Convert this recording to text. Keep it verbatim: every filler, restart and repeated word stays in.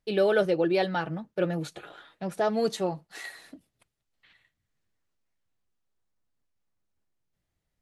y luego los devolví al mar, ¿no? Pero me gustaba, me gustaba mucho.